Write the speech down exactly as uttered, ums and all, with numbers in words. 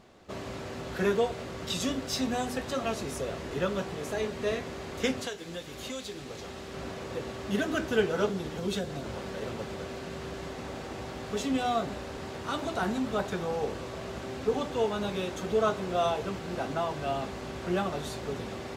그래도 기준치는 설정을 할 수 있어요. 이런 것들이 쌓일 때 대처 능력이 키워지는 거죠. 이런 것들을 여러분들이 배우셔야 된다는 겁니다. 이런 것들을 보시면 아무것도 아닌 것 같아도 이것도 만약에 조도라든가 이런 부분이 안 나오면 불량을 맞을 수 있거든요.